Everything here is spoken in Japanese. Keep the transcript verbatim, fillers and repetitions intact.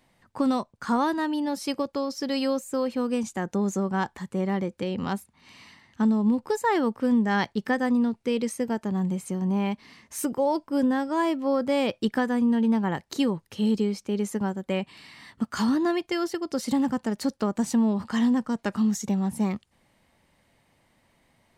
この川波の仕事をする様子を表現した銅像が建てられています。あの木材を組んだいかだに乗っている姿なんですよね。すごく長い棒でいかだに乗りながら木を係留している姿で、まあ、川波というお仕事を知らなかったらちょっと私もわからなかったかもしれません。